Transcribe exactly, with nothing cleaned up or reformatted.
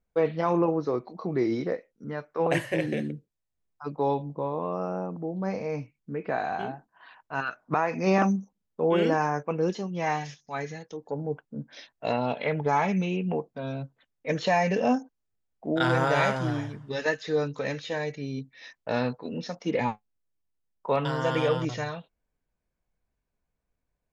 Quen nhau lâu rồi cũng không để ý đấy. Nhà tôi thì, à, gồm có bố mẹ mấy cả, Ừm. à, ba anh em, tôi Ừm. là con lớn trong nhà, ngoài ra tôi có một, ờ, em gái mý một, ờ, em trai nữa. Cu em gái thì À. vừa ra trường, còn em trai thì, ờ, cũng sắp thi đại học. Còn gia đình ông thì À. sao?